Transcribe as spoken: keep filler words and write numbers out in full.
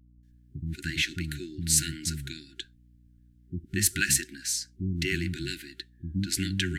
for they shall be called sons of God. This blessedness, dearly beloved, does not derive